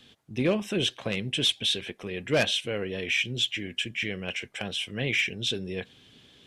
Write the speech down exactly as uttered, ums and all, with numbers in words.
The authors claim to specifically address variations due to geometric transformations in the